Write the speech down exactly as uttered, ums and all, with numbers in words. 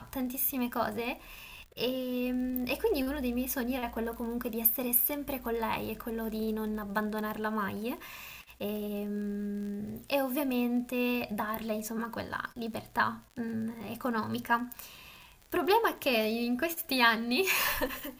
tantissime cose e, e quindi uno dei miei sogni era quello comunque di essere sempre con lei e quello di non abbandonarla mai e, e ovviamente darle insomma quella libertà mh, economica. Il problema è che in questi anni